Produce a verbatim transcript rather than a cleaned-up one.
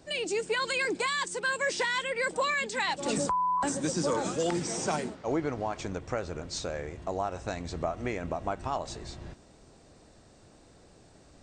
Do you feel that your guests have overshadowed your foreign trip? This is a holy sight. We've been watching the president say a lot of things about me and about my policies.